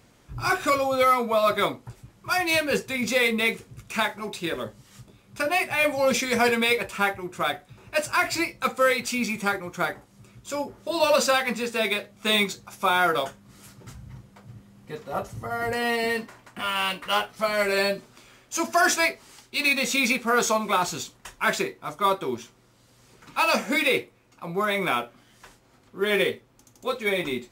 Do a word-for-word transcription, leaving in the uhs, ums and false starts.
Hello there and welcome. My name is D J Nick Techno Taylor. Tonight I'm going to show you how to make a techno track. It's actually a very cheesy techno track. So hold on a second just to get things fired up. Get that fired in and that fired in. So firstly, you need a cheesy pair of sunglasses. Actually, I've got those. And a hoodie. I'm wearing that. Really, what do I need?